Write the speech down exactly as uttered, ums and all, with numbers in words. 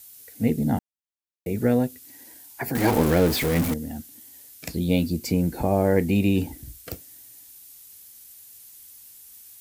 Maybe not. A relic? I forgot what relics are in here, man. It's a Yankee team card. Didi.